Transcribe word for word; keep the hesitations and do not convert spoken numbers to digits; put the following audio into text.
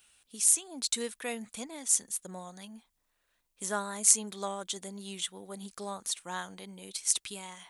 He seemed to have grown thinner since the morning. His eyes seemed larger than usual when he glanced round and noticed Pierre.